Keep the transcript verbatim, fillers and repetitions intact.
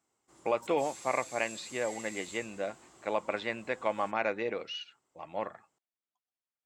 Plató fa referència a una llegenda que la presenta com a mare d'Eros, l'amor.